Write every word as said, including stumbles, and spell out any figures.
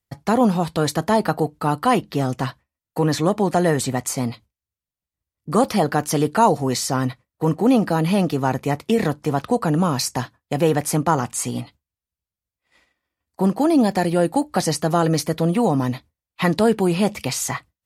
tarunhohtoista taikakukkaa kaikkialta, kunnes lopulta löysivät sen. Gothel katseli kauhuissaan, kun kuninkaan henkivartijat irrottivat kukan maasta ja veivät sen palatsiin. Kun kuningatar joi kukkasesta valmistetun juoman, hän toipui hetkessä